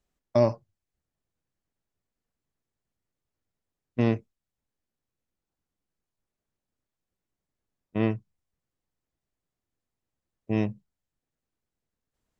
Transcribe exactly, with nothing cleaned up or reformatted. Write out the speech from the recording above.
اه. امم. امم. امم.